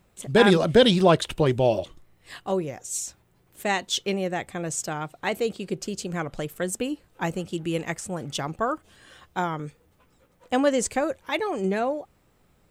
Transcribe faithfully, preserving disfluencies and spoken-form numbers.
Betty, um, Betty, he likes to play ball. Oh, yes. Fetch, any of that kind of stuff. I think you could teach him how to play Frisbee. I think he'd be an excellent jumper. Um, and with his coat, I don't know.